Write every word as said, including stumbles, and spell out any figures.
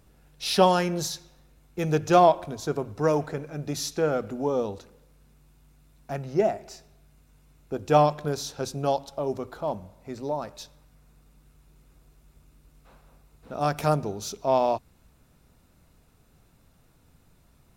shines in the darkness of a broken and disturbed world. And yet, the darkness has not overcome his light. Now, our candles are